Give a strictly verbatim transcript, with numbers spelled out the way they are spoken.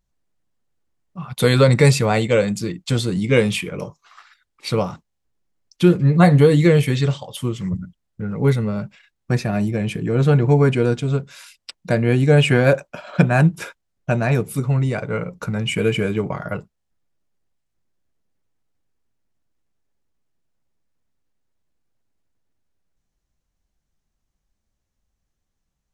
啊，所以说你更喜欢一个人自己，就是一个人学咯，是吧？就是你那你觉得一个人学习的好处是什么呢？就是为什么会想要一个人学？有的时候你会不会觉得就是感觉一个人学很难很难有自控力啊？就是可能学着学着就玩儿了。